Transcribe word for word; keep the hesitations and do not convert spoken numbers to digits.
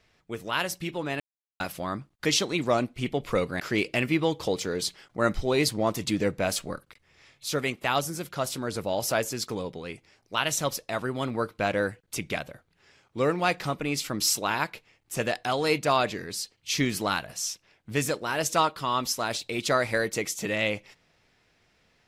With Lattice People Management Platform, efficiently run people programs, create enviable cultures where employees want to do their best work. Serving thousands of customers of all sizes globally, Lattice helps everyone work better together. Learn why companies from Slack to the L A Dodgers choose Lattice. Visit lattice dot com slash H R heretics today.